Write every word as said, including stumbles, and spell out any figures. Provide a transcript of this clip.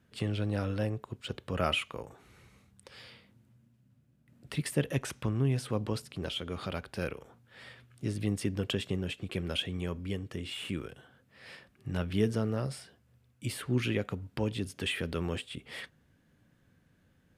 zwyciężenia lęku przed porażką. Trickster eksponuje słabostki naszego charakteru. Jest więc jednocześnie nośnikiem naszej nieobjętej siły. Nawiedza nas i służy jako bodziec do świadomości,